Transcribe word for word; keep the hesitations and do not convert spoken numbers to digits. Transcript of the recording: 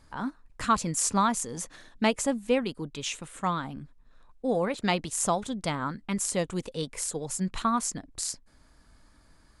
cut in slices, makes a very good dish for frying. Or it may be salted down and served with egg sauce and parsnips.